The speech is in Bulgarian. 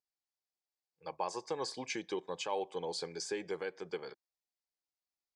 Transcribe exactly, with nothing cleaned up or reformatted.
На базата на случаите от началото на осемдесет и девета деветдесета